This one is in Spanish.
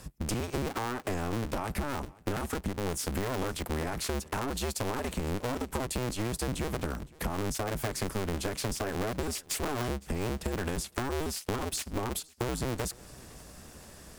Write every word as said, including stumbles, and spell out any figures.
D E R M dot com. Not for people with severe allergic reactions, allergies to lidocaine, or the proteins used in Juvederm. Common side effects include injection site redness, swelling, pain, tenderness, firmness, lumps, bumps, bruising, disc.